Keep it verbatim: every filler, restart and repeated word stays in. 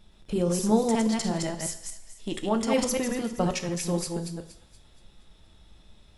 Peel small tender turnips. Heat one tablespoonful of butter in a saucepan.